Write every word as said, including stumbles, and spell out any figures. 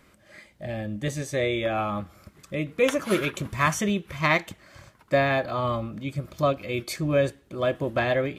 And this is a, uh, a basically a capacity pack that um, you can plug a two S LiPo battery